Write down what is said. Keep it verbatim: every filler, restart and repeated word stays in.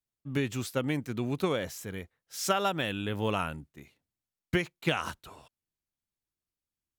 Beh, giustamente dovuto essere salamelle volanti. Peccato.